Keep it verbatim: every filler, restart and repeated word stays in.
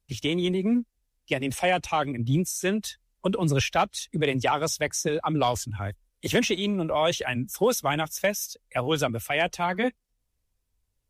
nicht denjenigen, die an den Feiertagen im Dienst sind und unsere Stadt über den Jahreswechsel am Laufen halten. Ich wünsche Ihnen und euch ein frohes Weihnachtsfest, erholsame Feiertage